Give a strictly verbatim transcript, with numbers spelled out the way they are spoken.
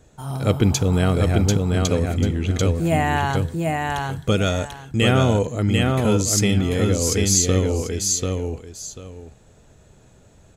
Oh. Up until now, they up until now, until a few years ago. Yeah, years ago. yeah. But uh, yeah. now, but, uh, I mean, now, because I mean, San Diego, San Diego is so is so.